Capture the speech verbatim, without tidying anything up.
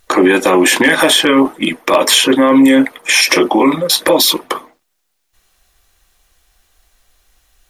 Kobieta uśmiecha się i patrzy na mnie w szczególny sposób.